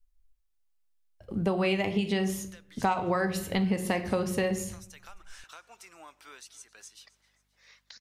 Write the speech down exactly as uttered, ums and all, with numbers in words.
the way that he just got worse in his psychosis.